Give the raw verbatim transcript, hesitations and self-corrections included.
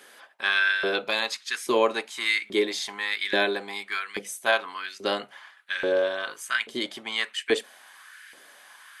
Ee, ben açıkçası oradaki gelişimi, ilerlemeyi görmek isterdim. O yüzden e, sanki iki bin yetmiş beş